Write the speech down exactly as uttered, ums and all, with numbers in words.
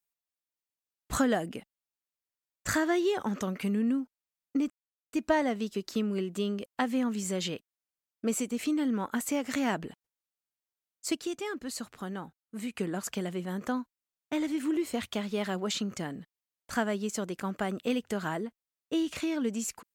Prologue. Travailler en tant que nounou n'était pas la vie que Kim Wilding avait envisagée, mais c'était finalement assez agréable. Ce qui était un peu surprenant, vu que lorsqu'elle avait vingt ans, elle avait voulu faire carrière à Washington, travailler sur des campagnes électorales et écrire le discours